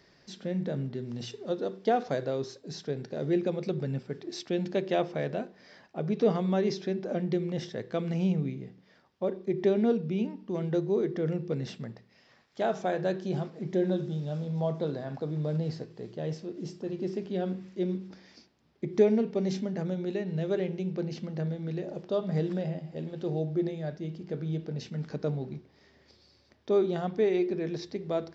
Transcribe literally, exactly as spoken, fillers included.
Strength term diminish, और अब क्या फ़ायदा उस स्ट्रेंथ का? अवेल का मतलब बेनिफिट, स्ट्रेंथ का क्या फ़ायदा? अभी तो हमारी स्ट्रेंथ अनडिमिनिश्ड है, कम नहीं हुई है। और eternal being to undergo eternal punishment, क्या फ़ायदा कि हम इटर्नल बीइंग, हम इमॉर्टल हैं, हम कभी मर नहीं सकते। क्या इस इस तरीके से कि हम इम इटर्नल पनिशमेंट हमें मिले, नेवर एंडिंग पनिशमेंट हमें मिले। अब तो हम हेल में हैं, हेल में तो होप भी नहीं आती है कि कभी ये पनिशमेंट ख़त्म होगी। तो यहाँ पे एक रियलिस्टिक बात